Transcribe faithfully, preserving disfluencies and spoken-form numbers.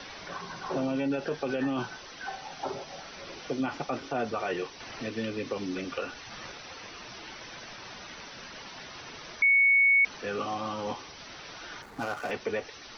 So, maganda to pag ano, pag nasa kalsada kayo, medyo nyo din pang blinker. Pero nakaka-epileptic